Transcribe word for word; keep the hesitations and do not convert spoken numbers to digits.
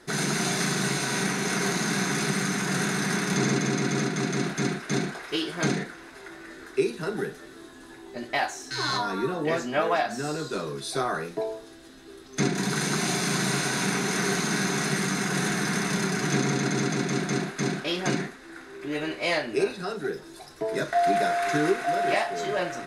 eight hundred. eight hundred. An S. Ah, uh, you know what? There's no S. None of those. Sorry. eight hundred. We have an N. eight hundred. Yep, we got two letters. Yeah, two N's.